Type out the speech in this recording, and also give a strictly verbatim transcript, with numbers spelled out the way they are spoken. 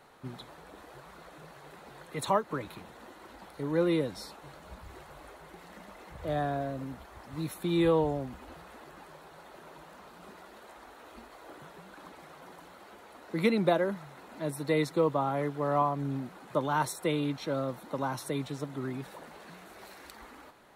And it's heartbreaking. It really is. And we feel we're getting better as the days go by. We're on the last stage of the last stages of grief.